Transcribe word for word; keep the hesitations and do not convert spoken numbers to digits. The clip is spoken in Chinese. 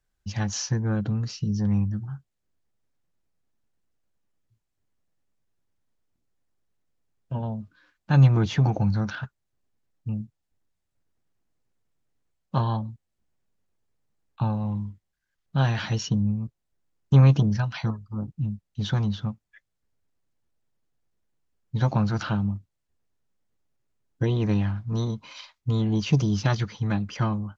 一下吃个东西之类的吧。哦，那你有没有去过广州塔？嗯，哦哦，那也还行，因为顶上还有个，嗯，你说你说，你说广州塔吗？可以的呀，你你你去底下就可以买票了。